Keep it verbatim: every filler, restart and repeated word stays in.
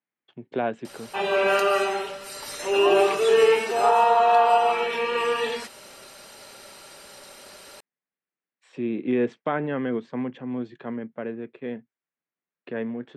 Un clásico. Sí, y de España me gusta mucha música, me parece que, que hay muchos